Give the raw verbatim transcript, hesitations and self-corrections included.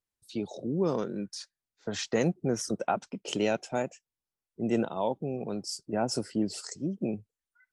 viel Ruhe und Verständnis und Abgeklärtheit in den Augen und ja, so viel Frieden